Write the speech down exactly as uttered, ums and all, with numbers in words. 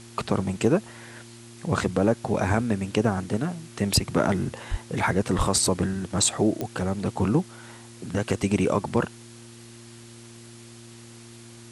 اكتر من كده، واخد بالك. واهم من كده عندنا تمسك بقى الحاجات الخاصة بالمسحوق والكلام ده كله، ده كاتيجوري اكبر.